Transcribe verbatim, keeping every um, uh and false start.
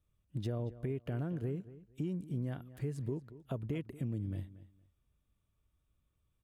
ᱡᱟᱣ ᱯᱮ ᱴᱟᱲᱟᱝ ᱨᱮ ᱤᱧ ᱤᱧᱟᱹᱜ ᱯᱷᱮᱥᱵᱩᱠ ᱟᱯᱰᱮᱴ ᱤᱢᱟᱹᱧ ᱢᱮ